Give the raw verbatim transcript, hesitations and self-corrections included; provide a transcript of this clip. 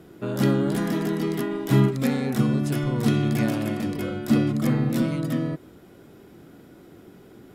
ไม่รู้จะพูดยังไงว่าคนคนนี้